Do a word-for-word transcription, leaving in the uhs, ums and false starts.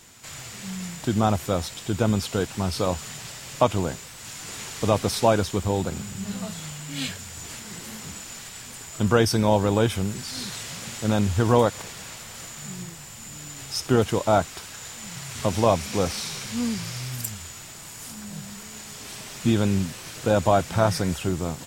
to manifest, to demonstrate myself utterly, without the slightest withholding. Embracing all relations in an heroic spiritual act of love, bliss. Even thereby passing through the